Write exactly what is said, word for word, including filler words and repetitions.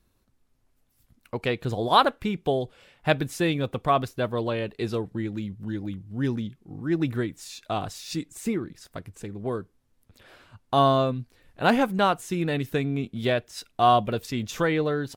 Okay, because a lot of people have been saying that The Promised Neverland is a really, really, really, really great uh, sh- series, if I could say the word. Um, and I have not seen anything yet, uh, but I've seen trailers.